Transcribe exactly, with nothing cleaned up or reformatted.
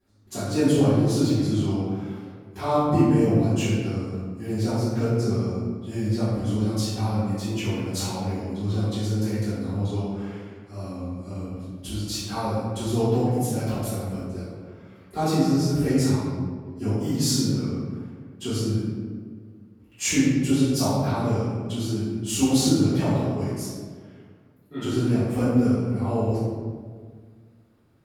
展现出来的事情是说，他并没有完全的有点像是跟着，有点像比如说像其他的年轻球员的潮流，比如说像杰森·泰顿，然后说呃呃就是其他的，就是说都一直在投三分这样。他其实是非常有意识的，就是去就是找他的就是舒适的跳投位置，就是两分的，然后